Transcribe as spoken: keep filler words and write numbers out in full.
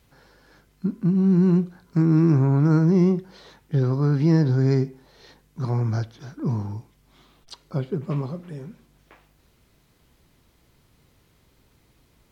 Mon ami, je reviendrai, grand matelot. Ah, je ne peux pas me rappeler.